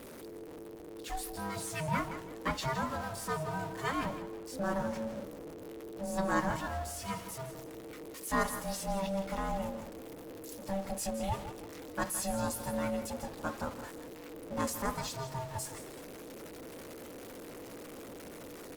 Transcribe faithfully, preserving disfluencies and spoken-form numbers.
Чувствуя себя очарованным собою краем смородины, замороженным сердцем в царстве снежной крови. Только тебе под силу остановить этот поток. Достаточно только сказать.